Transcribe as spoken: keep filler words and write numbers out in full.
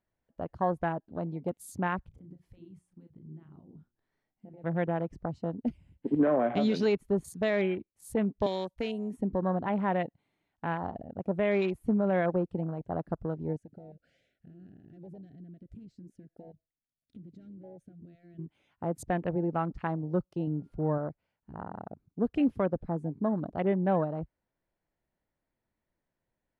that calls that when you get smacked in the face with now. Have you ever heard that expression? No, I haven't. And usually it's this very simple thing, simple moment. I had it uh, like a very similar awakening like that a couple of years ago. Uh, I was in a, in a meditation circle in the jungle somewhere, and I had spent a really long time looking for uh, looking for the present moment. I didn't know it. I